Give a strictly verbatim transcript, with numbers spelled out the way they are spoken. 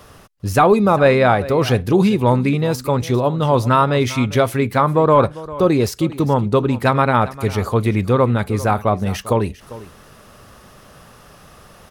Zaujímavé je aj to, že druhý v Londýne skončil omnoho známejší Geoffrey Camboror, ktorý je s Kiptumom dobrý kamarát, keďže chodili do rovnakej základnej školy.